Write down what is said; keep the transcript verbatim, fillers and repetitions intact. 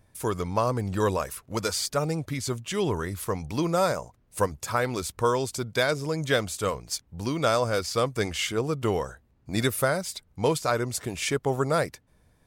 For the mom in your life with a stunning piece of jewelry from Blue Nile. From timeless pearls to dazzling gemstones, Blue Nile has something she'll adore. Need it fast? Most items can ship overnight.